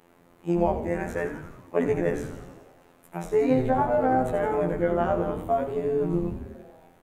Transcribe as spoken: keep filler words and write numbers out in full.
He walked in, I said, what do you think of this? I see you driving around town with a girl I love, fuck you.